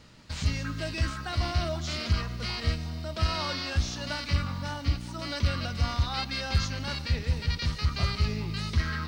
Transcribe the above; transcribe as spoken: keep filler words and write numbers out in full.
Siento que esta voz siempre voglio lasciare che canzone della gabbia c'è una te.